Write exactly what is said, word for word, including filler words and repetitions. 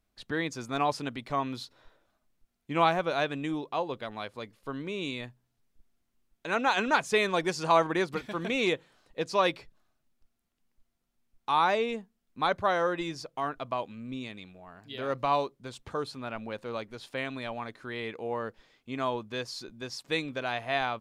experiences. And then all of a sudden it becomes, you know, I have a, I have a new outlook on life. Like for me, and I'm not, I'm not saying like this is how everybody is, but for me, it's like I, my priorities aren't about me anymore. Yeah. They're about this person that I'm with, or like this family I want to create, or, you know, this, this thing that I have.